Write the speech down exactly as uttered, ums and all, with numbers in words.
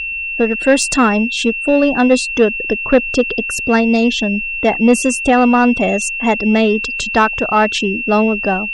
For the first time, she fully understood the cryptic explanation that Missus Tellamantez had made to Doctor Archie long ago.